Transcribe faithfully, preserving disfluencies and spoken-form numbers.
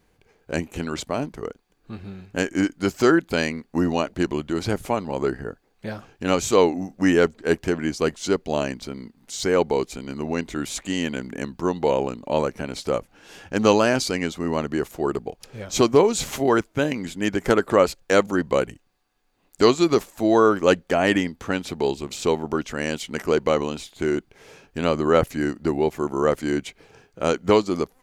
and can respond to it. Mm-hmm. And the third thing we want people to do is have fun while they're here. Yeah. You know, so we have activities like zip lines and sailboats, and in the winter skiing and, and broomball and all that kind of stuff. And the last thing is we want to be affordable. Yeah. So those four things need to cut across everybody. Those are the four like guiding principles of Silver Birch Ranch, Nicolet Bible Institute, you know, the refuge, the Wolf River Refuge. Uh, those are the